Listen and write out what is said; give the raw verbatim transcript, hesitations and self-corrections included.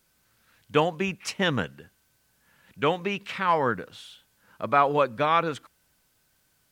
Don't be timid. Don't be cowardice about what God has